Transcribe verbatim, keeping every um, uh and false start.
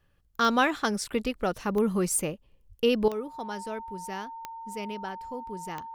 আমাৰ সাংস্কৃতিক প্ৰথাবোৰ হৈছে এই বড়ো সমাজৰ পূজা যেনে বাথৌ পূজা